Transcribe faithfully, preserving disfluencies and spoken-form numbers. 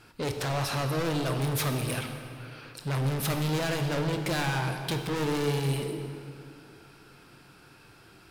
está basado en la unión familiar. La unión familiar es la única que puede